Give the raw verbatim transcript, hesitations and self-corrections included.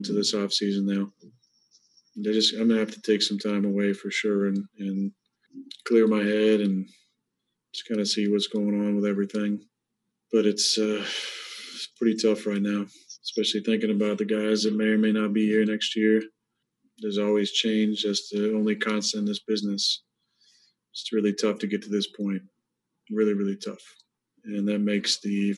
to this off season now. I just I'm gonna have to take some time away for sure and, and clear my head and just kind of see what's going on with everything. But it's uh, it's pretty tough right now, especially thinking about the guys that may or may not be here next year. There's always change. That's the only constant in this business. It's really tough to get to this point. Really, really tough. And that makes the